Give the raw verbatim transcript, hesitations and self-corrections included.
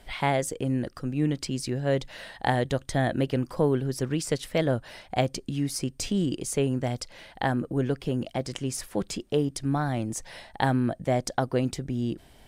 has in communities. You heard uh, Doctor Megan Cole, who's a research fellow at U C T, saying that um, we're looking at at least forty-eight mines um, that are going to be